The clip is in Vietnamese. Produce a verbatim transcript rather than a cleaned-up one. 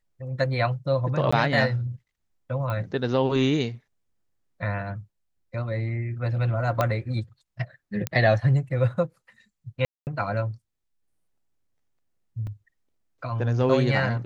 Tên gì không, tôi không Cái biết, tội không nhớ vãi nhỉ. tên. Đúng rồi. Tên là Zoe. À, kiểu bị bên mình gọi là body cái gì. Ai đầu thân nhất kêu nghe đúng tội luôn. Ừ. Tên là Còn tôi Zoe thì phải. nha,